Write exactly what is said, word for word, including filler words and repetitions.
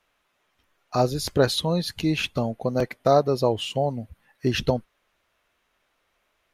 As expressões que estão conectadas ao sono estão